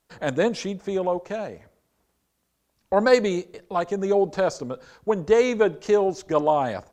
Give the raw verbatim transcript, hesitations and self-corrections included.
and then she'd feel okay. Or maybe, like in the Old Testament, when David kills Goliath,